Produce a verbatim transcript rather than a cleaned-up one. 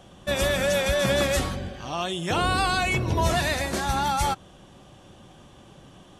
Ay, ay, morena.